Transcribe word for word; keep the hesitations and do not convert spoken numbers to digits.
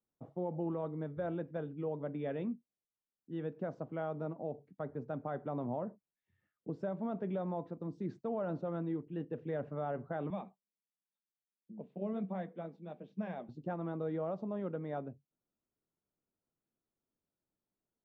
få bolag med väldigt, väldigt låg värdering, givet kassaflöden och faktiskt den pipeline de har. Och sen får man inte glömma också att de sista åren så har man gjort lite fler förvärv själva. Och får de en pipeline som är för snäv så kan de ändå göra som de gjorde med